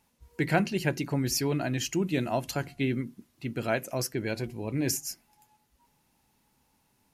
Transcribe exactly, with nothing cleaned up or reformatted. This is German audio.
Bekanntlich hat die Kommission eine Studie in Auftrag gegeben, die bereits ausgewertet worden ist.